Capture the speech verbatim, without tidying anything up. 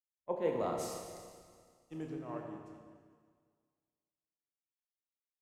Okay, class. Imagine our duty.